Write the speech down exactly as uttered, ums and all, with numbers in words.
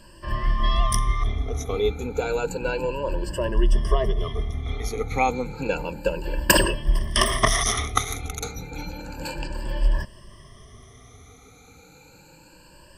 It's funny, it didn't dial out to nine one one. It was trying to reach a private number. Is it a problem? No, I'm done here.